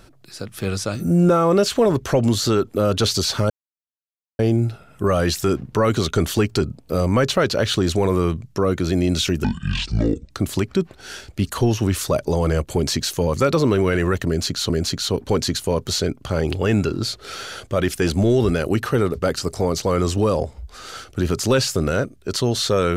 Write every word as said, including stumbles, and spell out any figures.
Is that fair to say? No, and that's one of the problems that uh, Justice Hayne raised, that brokers are conflicted. Uh, Mates Rates actually is one of the brokers in the industry that is not conflicted because we flatline our zero point six five. That doesn't mean we only recommend six, I mean six point six five percent paying lenders, but if there's more than that, we credit it back to the client's loan as well. But if it's less than that, it's also